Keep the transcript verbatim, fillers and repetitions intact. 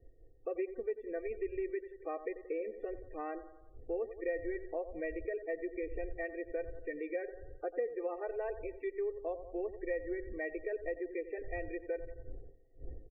ਭਵਿੱਖ ਵਿੱਚ ਨਵੀਂ ਦਿੱਲੀ ਵਿੱਚ ਸਥਾਪਿਤ ਏਮਸ ਸੰਸਥਾਨ, post graduate of medical education and research Chandigarh ਅਤੇ Jawahar Lal institute of post graduate medical education and research